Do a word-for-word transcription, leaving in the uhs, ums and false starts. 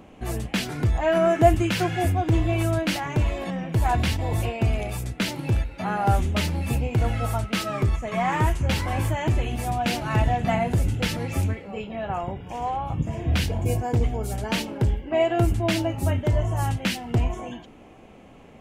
Uh, nandito po kami ngayon dahil sabi po eh uh, magbibigay daw po kami ng saya, surpresa sa inyo ngayong araw dahil sixty-first birthday nyo raw po. Hindi pa niyo po nalaman. Meron pong nagpadala sa amin ng